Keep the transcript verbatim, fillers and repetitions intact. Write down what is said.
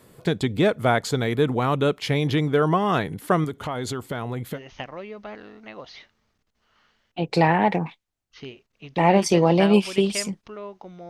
to get vaccinated wound up changing their mind from the Kaiser Family. Desarrollo para el negocio. Eh, claro. Sí. Y tú claro, si igual es difícil. Por ejemplo, como